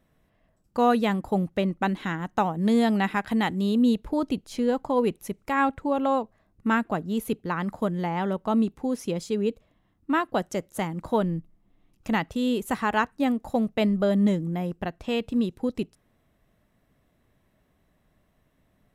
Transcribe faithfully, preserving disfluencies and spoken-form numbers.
ก็ยังคงเป็นปัญหาต่อเนื่องนะคะขณะนี้มีผู้ติดเชื้อโควิด สิบเก้า ทั่วโลกมากกว่ายี่สิบล้านคนแล้วแล้วก็มีผู้เสียชีวิตมากกว่า เจ็ดแสน คนขณะที่สหรัฐยังคงเป็นเบอร์หนึ่งในประเทศที่มีผู้ติด